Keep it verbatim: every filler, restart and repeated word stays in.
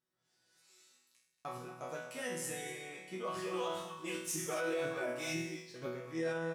אבל כן, זה כאילו הכי נוח, ניר ציווה עליה להגיד שבגביע